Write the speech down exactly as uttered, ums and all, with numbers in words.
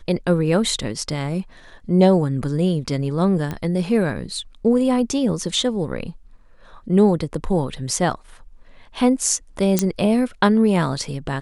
In Ariosto's day, no one believed any longer in the heroes or the ideals of chivalry, nor did the poet himself. Hence, there is an air of unreality about